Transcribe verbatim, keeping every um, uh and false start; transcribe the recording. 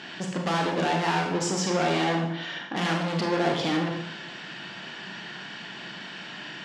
This is the body that I have. This is who I am. And I'm going to do what I can